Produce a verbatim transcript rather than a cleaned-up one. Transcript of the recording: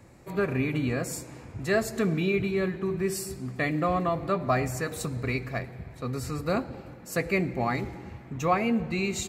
The radius just medial to this tendon of the biceps brachii. So this is the second point. Join these